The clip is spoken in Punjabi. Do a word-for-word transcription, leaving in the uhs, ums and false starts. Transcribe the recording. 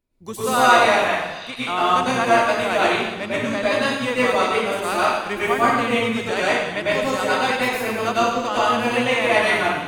ਗੁੱਸਾ ਆਇਆ ਹੈ ਕਿ ਆਮਦਨ ਕਰ ਅਧਿਕਾਰੀ ਮੈਨੂੰ ਪਹਿਲਾਂ ਕੀਤੇ ਵਾਅਦੇ ਅਨੁਸਾਰ ਰਿਫੰਡ ਦੇਣ ਦੀ ਬਜਾਏ ਮੈਨੂੰ ਜ਼ਿਆਦਾ ਟੈਕਸ ਦਾ ਭੁਗਤਾਨ ਕਰਨ ਲਈ ਕਹਿ ਰਹੇ ਹਨ।